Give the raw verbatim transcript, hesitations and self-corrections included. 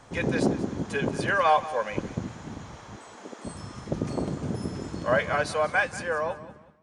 get this to zero out for me. All right, uh, so I'm at zero.